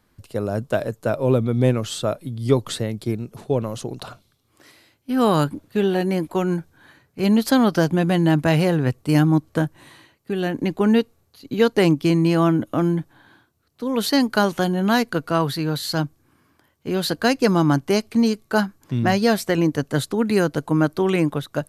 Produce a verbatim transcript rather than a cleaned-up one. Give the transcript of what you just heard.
Että, että olemme menossa jokseenkin huonoon suuntaan. Joo, kyllä niin kuin, ei nyt sanota, että me mennään päin helvettiä, mutta kyllä niin kuin nyt jotenkin niin on, on tullut sen kaltainen aikakausi, jossa, jossa kaiken maailman tekniikka, mm. mä jästelin tätä studiota, kun mä tulin, koska